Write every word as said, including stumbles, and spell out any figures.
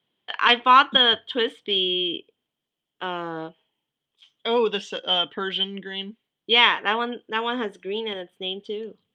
I bought the Twisby, uh Oh, this, uh, Persian green? Yeah, that one that one has green in its name too.